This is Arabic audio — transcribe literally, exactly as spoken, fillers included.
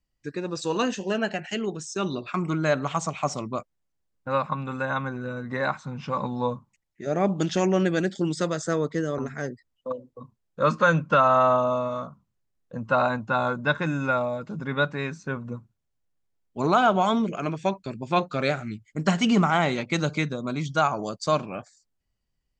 ده كده بس، والله شغلنا كان حلو، بس يلا الحمد لله اللي حصل حصل بقى. يلا الحمد لله يا عم، الجاي احسن ان شاء الله. يا رب ان شاء الله نبقى ندخل مسابقة سوا كده ولا ان حاجة. شاء الله. يا اسطى انت انت انت داخل آه، تدريبات ايه الصيف ده؟ والله يا ابو عمرو انا بفكر بفكر يعني، انت هتيجي معايا كده كده ماليش دعوة، اتصرف.